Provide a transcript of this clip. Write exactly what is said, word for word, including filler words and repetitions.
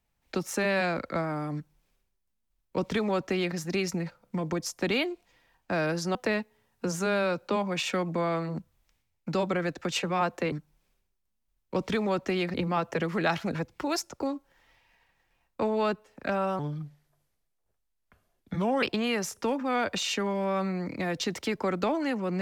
то це е, отримувати їх з різних, мабуть, сторін, е, знати з того, щоб добре відпочивати, отримувати їх і мати регулярну відпустку. От. Е, ну і з того, що чіткі кордони, вони